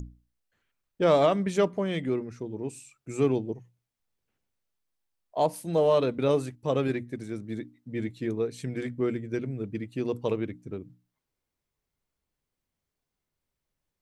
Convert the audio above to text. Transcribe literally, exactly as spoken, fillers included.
Ya hem bir Japonya görmüş oluruz. Güzel olur. Aslında var ya birazcık para biriktireceğiz bir, bir iki yıla. Şimdilik böyle gidelim de bir iki yıla para biriktirelim.